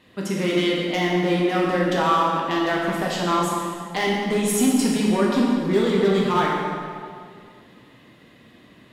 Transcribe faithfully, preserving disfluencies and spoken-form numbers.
motivated and they know their job and they're professionals and they seem to be working really, really hard.